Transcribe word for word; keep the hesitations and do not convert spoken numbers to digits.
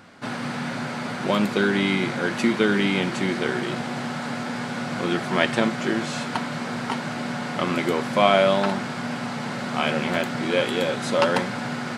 one thirty or two thirty and two thirty. Those are for my temperatures. I'm gonna go file. I don't even have to do that yet, sorry.